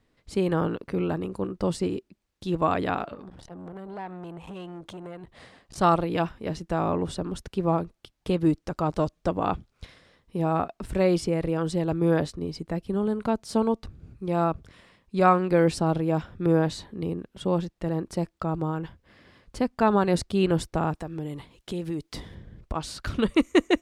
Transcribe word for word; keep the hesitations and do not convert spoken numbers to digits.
Siinä on kyllä niin kuin tosi kiva ja semmoinen lämminhenkinen sarja, ja sitä on ollut semmoista kivaa, kevyttä katsottavaa. Ja Frasieri on siellä myös, niin sitäkin olen katsonut. Ja Younger-sarja myös, niin suosittelen tsekkaamaan, tsekkaamaan jos kiinnostaa tämmönen kevyt paska.